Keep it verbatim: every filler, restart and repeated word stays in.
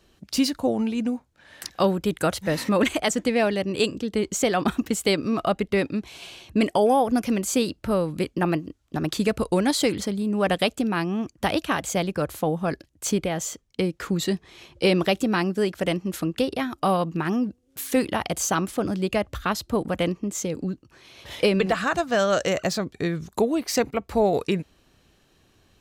tissekonen lige nu? Og oh, det er et godt spørgsmål. Altså, det vil jeg jo lade den enkelte selv om at bestemme og bedømme. Men overordnet kan man se på, når man, når man kigger på undersøgelser lige nu, er der rigtig mange, der ikke har et særligt godt forhold til deres øh, kusse. Øhm, rigtig mange ved ikke, hvordan den fungerer, og mange føler, at samfundet ligger et pres på, hvordan den ser ud. Men der har der været øh, altså, øh, gode eksempler på en